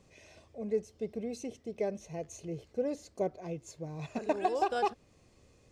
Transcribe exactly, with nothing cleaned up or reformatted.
Und jetzt begrüße ich die ganz herzlich. Grüß Gott, Alzwa. Hallo. Grüß Gott.